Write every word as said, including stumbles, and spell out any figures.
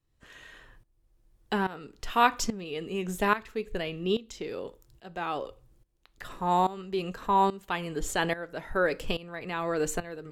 um, talk to me in the exact week that I need to about calm, being calm, finding the center of the hurricane right now, or the center of the